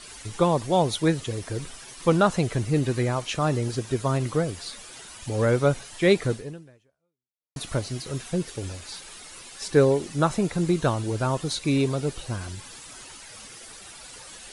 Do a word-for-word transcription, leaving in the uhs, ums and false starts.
God was with Jacob, for nothing can hinder the outshinings of divine grace. Moreover, Jacob in a measure owes God's presence and faithfulness. Still, nothing can be done without a scheme and a plan.